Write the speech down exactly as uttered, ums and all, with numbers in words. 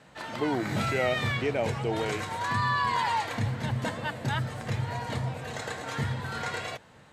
Boom, shot, get out the way.